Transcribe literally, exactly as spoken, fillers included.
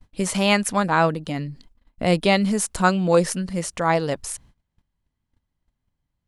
His hands went out again. Again his tongue moistened his dry lips.